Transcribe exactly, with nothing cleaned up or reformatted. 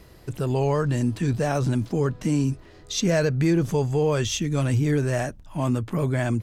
with the Lord in two thousand fourteen. She had a beautiful voice. You're going to hear that on the program